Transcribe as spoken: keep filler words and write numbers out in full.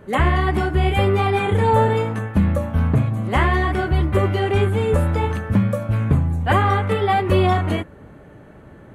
Là dove regna l'errore, là dove il dubbio resiste, fate la mia presenza.